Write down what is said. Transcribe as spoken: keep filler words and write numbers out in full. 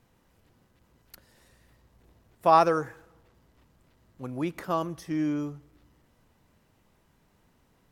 Father, when we come to